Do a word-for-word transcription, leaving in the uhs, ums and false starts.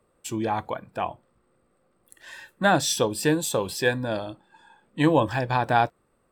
抒压管道。那首先首先呢，因为我很害怕大家